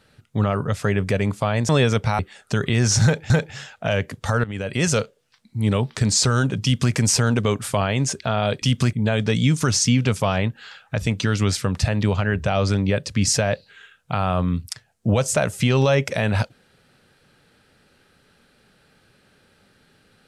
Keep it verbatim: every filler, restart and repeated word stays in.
We're not afraid of getting fines. Only as a path, there is a part of me that is a, you know, concerned, deeply concerned about fines. Uh, deeply now that you've received a fine, I think yours was from ten to one hundred thousand yet to be set. Um, what's that feel like? And